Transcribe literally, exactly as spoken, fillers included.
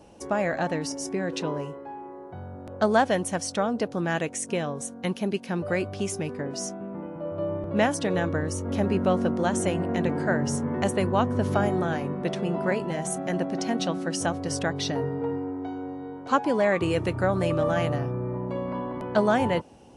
inspire others spiritually. elevens have strong diplomatic skills and can become great peacemakers. Master numbers can be both a blessing and a curse, as they walk the fine line between greatness and the potential for self-destruction. Popularity of the girl name Eliana. Eliana